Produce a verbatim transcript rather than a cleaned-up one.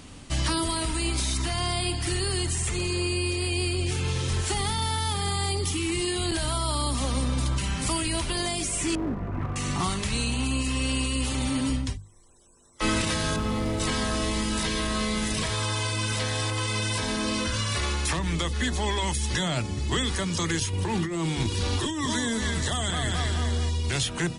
The people of God, welcome to this program, Golden Guide. The script